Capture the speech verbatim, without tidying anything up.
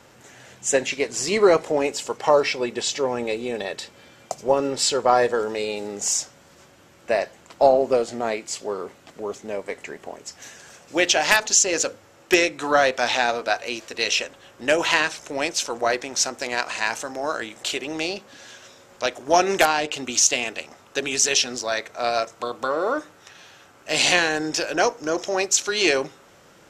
Since you get zero points for partially destroying a unit, one survivor means that all those knights were worth no victory points. Which I have to say is a big gripe I have about eighth edition. No half points for wiping something out half or more. Are you kidding me? Like, one guy can be standing. The musician's like, uh, brr, brr. And, nope, no points for you.